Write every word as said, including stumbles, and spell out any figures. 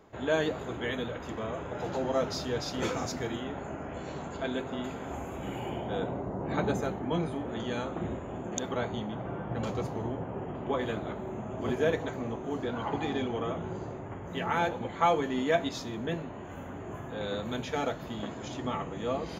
لا يأخذ بعين الاعتبار التطورات السياسية العسكرية التي حدثت منذ أيام الإبراهيمي كما تذكرون وإلى الآن. ولذلك نحن نقول بأن نعود إلى الوراء، إعادة محاولة يائسة من من شارك في اجتماع الرياض